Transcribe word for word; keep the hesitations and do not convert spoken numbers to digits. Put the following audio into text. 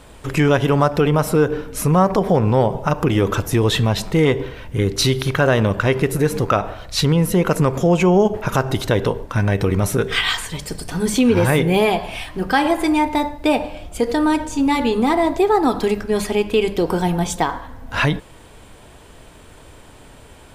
普及が広まっておりますスマートフォンのアプリを活用しまして、地域課題の解決ですとか市民生活の向上を図っていきたいと考えております。あら、それはちょっと楽しみですね。はい、開発にあたって瀬戸町ナビならではの取り組みをされていると伺いました。はい。